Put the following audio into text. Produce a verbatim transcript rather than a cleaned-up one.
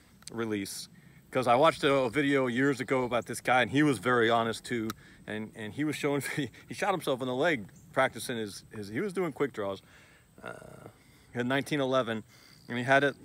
release, because I watched a, a video years ago about this guy, and he was very honest too, and and he was showing he shot himself in the leg practicing his his he was doing quick draws uh, in nineteen eleven, and he had it